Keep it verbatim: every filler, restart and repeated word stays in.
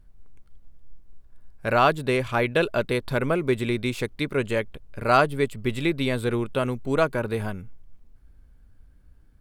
ਰਾਜ ਦੇ ਹਾਈਡਲ ਅਤੇ ਥਰਮਲ ਬਿਜਲੀ ਦੀ ਸ਼ਕਤੀ ਪ੍ਰੋਜੈਕਟ ਰਾਜ ਵਿੱਚ ਬਿਜਲੀ ਦੀਆਂ ਜ਼ਰੂਰਤਾਂ ਨੂੰ ਪੂਰਾ ਕਰਦੇ ਹਨ।